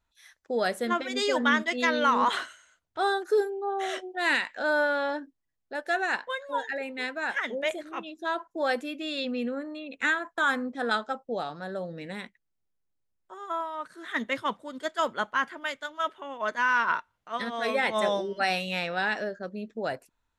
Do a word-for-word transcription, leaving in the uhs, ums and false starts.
ผัวฉันเราเป็นคนไม่ได้อยู่บ้านด้วยจีกันเหรอ นเออคืองงอ่ะเออแล้วก็แบบ อ้วนเอองงอะไรนะแบบหันไปอุ้ยฉันขอบมีครอบครัวที่ดีมีนู่นนี่อ้าวตอนทะเลาะกับผัวเอามาลงไหมน่ะอ๋อคือหันไปขอบคุณก็จบแล้วป่ะทำไมต้องมาโพสต์อ่ะเอออ่ะเขาอยากงจะองวยไงว่าเออเขามีผัว